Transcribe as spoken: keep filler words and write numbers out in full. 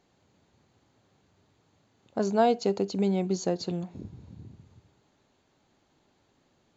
а знаете это тебе не обязательно